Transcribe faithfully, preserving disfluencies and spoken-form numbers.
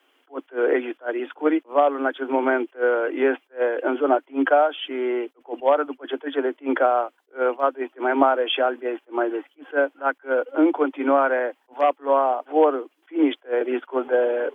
pot exista riscuri. Valul în acest moment este în zona Tinca și coboară. După ce trece de Tinca, vadul este mai mare și albia este mai deschisă. Dacă în continuare va ploua, vor fi niște riscuri de